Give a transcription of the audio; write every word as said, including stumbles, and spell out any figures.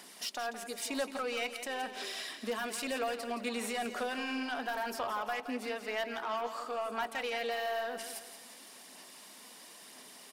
stark. Es gibt viele Projekte. Wir haben viele Leute mobilisieren können, daran zu arbeiten. Wir werden auch materielle